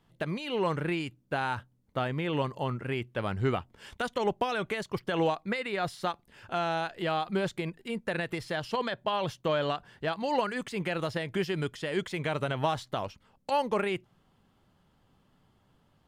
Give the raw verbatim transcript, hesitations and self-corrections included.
että milloin riittää tai milloin on riittävän hyvä. Tästä on ollut paljon keskustelua mediassa ää, ja myöskin internetissä ja somepalstoilla, ja mulla on yksinkertaiseen kysymykseen yksinkertainen vastaus. Onko riittävän?